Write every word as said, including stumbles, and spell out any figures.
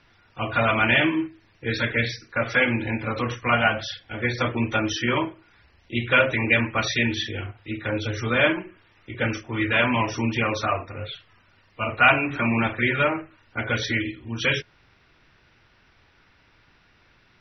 El que demanem és aquest, que fem entre tots plegats aquesta contenció i que tinguem paciència i que ens ajudem i que ens cuidem els uns i els altres. Per tant, fem una crida a que si us és